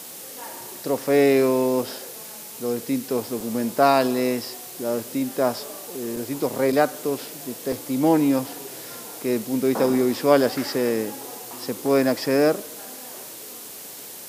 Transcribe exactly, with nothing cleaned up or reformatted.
trofeos, los distintos documentales, las distintas, eh, los distintos relatos, testimonios que desde el punto de vista audiovisual así se, se pueden acceder.